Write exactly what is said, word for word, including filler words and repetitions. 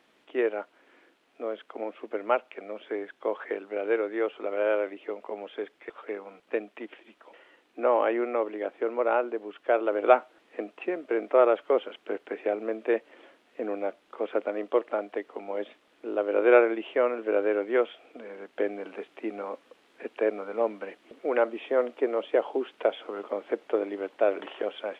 quiera. No es como un supermarket, no se escoge el verdadero Dios o la verdadera religión como se escoge un dentífrico. No, hay una obligación moral de buscar la verdad, en siempre, en todas las cosas, pero especialmente en una cosa tan importante como es la verdadera religión, el verdadero Dios, de, depende del destino eterno del hombre. Una visión que no se ajusta sobre el concepto de libertad religiosa es